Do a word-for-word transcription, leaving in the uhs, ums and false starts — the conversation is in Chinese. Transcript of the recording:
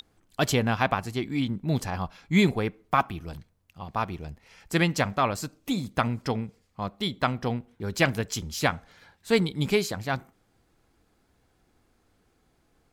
而且呢还把这些运木材、哦、运回巴比伦、哦、巴比伦这边讲到了是地当中、哦、地当中有这样的景象，所以 你, 你可以想象